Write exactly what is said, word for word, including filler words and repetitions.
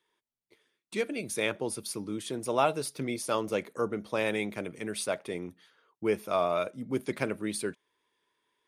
Do you have any examples of solutions? A lot of this to me sounds like urban planning kind of intersecting with uh, with the kind of research.